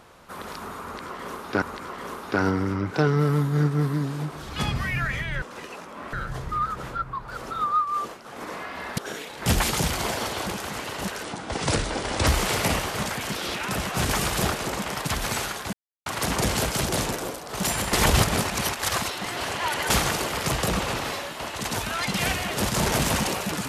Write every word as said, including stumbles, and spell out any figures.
Dun, dun, dun.